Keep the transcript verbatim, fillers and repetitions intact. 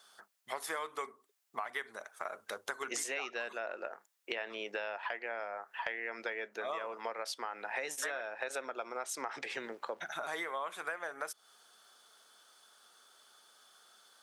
بحط فيها هوت دوج مع جبنه، فانت بتاكل ازاي ده؟ لا لا يعني ده حاجه حاجه جامده جدا. دي اول مره اسمع عنها. هذا هذا ما لما اسمع به من قبل. ايوه ما هوش دايما الناس